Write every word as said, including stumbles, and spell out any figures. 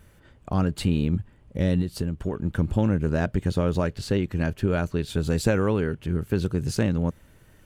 on a team, and it's an important component of that because I always like to say you can have two athletes, as I said earlier, who are physically the same. The one